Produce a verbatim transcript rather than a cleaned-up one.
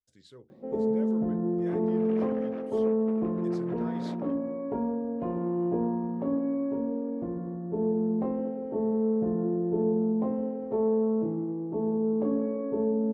So it's never been the idea that it's a nice.